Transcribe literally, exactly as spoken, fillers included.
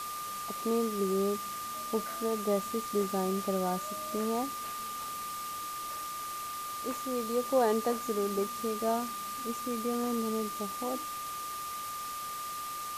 अपने लिए खूबसूरत ड्रेसेस डिज़ाइन करवा सकती हैं। इस वीडियो को एंड तक ज़रूर देखिएगा। इस वीडियो में मैंने बहुत